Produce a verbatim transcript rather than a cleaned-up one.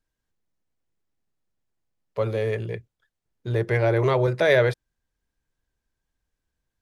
Pues le, le, le pegaré una vuelta y a ver